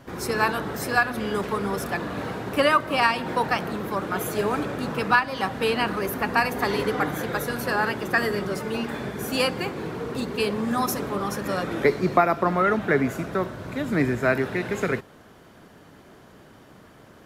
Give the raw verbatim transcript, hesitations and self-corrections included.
ciudadanos, ciudadanos lo conozcan. Creo que hay poca información y que vale la pena rescatar esta ley de participación ciudadana que está desde el dos mil siete y que no se conoce todavía. Okay. Y para promover un plebiscito, ¿qué es necesario? ¿Qué, qué se requiere?